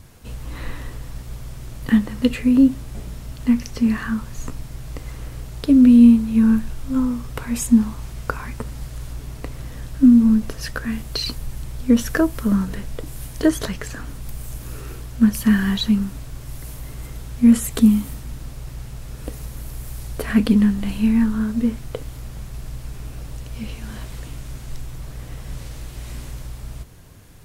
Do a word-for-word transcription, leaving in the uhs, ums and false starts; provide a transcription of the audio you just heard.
under the tree next to your house. It can be in your little personal garden. I'm going to scratch your scalp a little bit, just like so. Massaging your skin, tugging on the hair a little bit, if you let me.